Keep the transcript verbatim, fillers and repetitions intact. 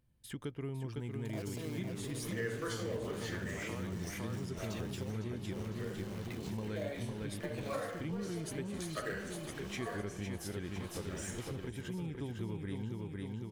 всю которую всю можно которую игнорировать или системно законодательного реагирования. Примеры и статистика. Четверо тринадцатилетних подростков на протяжении долгого времени